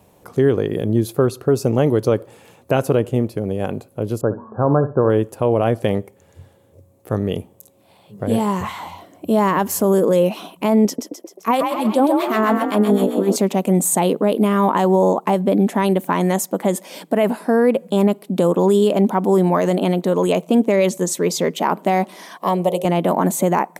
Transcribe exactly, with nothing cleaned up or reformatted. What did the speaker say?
clearly and use first person language, like that's what I came to in the end. I was just like, tell my story, tell what I think from me. Right? Yeah. Yeah, absolutely. And I, I don't have any research I can cite right now. I will, I've been trying to find this because, but I've heard anecdotally, and probably more than anecdotally, I think there is this research out there. Um, but again, I don't want to say that